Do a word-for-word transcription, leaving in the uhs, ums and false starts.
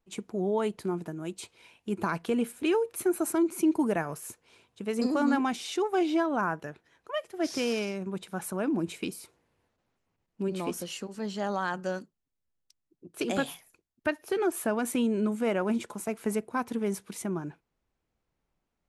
tipo oito, nove da noite, e tá aquele frio de sensação de cinco graus. De vez em quando é Uhum. uma chuva gelada. Como é que tu vai ter motivação? É muito difícil, muito Nossa, difícil. chuva gelada. Sim, pra, É. pra ter noção, assim, no verão a gente consegue fazer quatro vezes por semana.